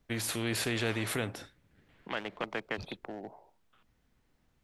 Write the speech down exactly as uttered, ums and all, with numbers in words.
Isso, isso aí já é diferente. Mano, e quanto é que és tipo.